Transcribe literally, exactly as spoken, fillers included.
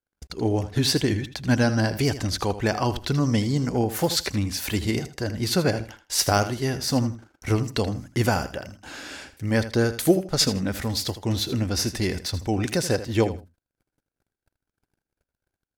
Och hur ser det ut med den vetenskapliga autonomin och forskningsfriheten i såväl Sverige som runt om i världen? Vi möter två personer från Stockholms universitet som på olika sätt jobbar